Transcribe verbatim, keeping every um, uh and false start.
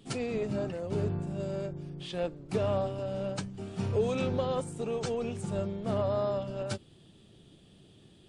فيها نوتها شجعها، قول مصر قول سمعها.